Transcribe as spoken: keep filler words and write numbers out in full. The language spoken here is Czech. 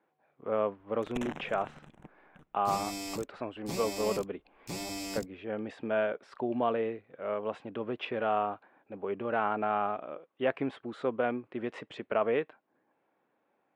v rozumný čas a aby to samozřejmě bylo, bylo dobrý. Takže my jsme zkoumali vlastně do večera nebo i do rána, jakým způsobem ty věci připravit,